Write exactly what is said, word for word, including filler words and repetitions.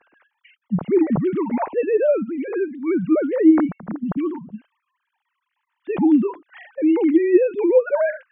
Segundo, mi vida solo